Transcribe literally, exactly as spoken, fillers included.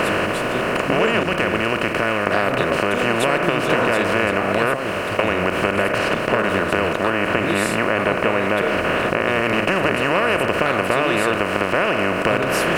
When you look at when you look at Kyler and Hopkins, so if you lock those two guys in, where going with the next part of your build? Where do you think you, you end up going next? And you do, but you are able to find the value or the, the value, but